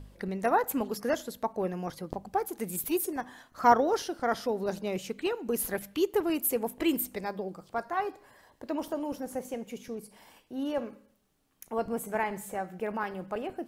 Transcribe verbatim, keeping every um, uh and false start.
рекомендовать, могу сказать, что спокойно можете его покупать. Это действительно хороший, хорошо увлажняющий крем, быстро впитывается, его в принципе надолго хватает, потому что нужно совсем чуть-чуть. И вот мы собираемся в Германию поехать